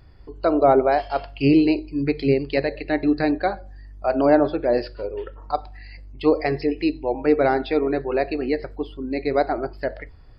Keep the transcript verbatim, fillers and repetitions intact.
उत्तम गालवा है। अब कील ने इन पे क्लेम किया था, कितना ड्यू था इनका, नौ हज़ार नौ सौ बयालीस करोड़। अब जो एनसीएलटी बॉम्बे ब्रांच है उन्होंने बोला कि भैया सब कुछ सुनने के बाद हम एक्सेप्ट